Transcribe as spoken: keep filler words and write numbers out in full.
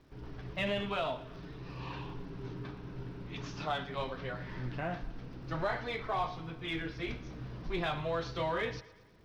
And then Will. It's time to go over here. Okay. Directly across from the theater seats, we have more storage.